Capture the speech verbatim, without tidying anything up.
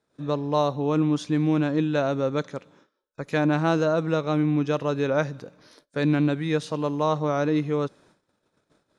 الله والمسلمون إلا أبا بكر، فكان هذا أبلغ من مجرد العهد، فإن النبي صلى الله عليه وسلم